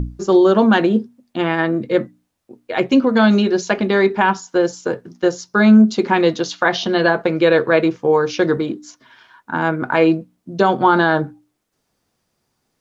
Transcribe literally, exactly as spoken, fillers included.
It's a little muddy, and it, I think we're going to need a secondary pass this uh, this spring to kind of just freshen it up and get it ready for sugar beets. Um, I don't want to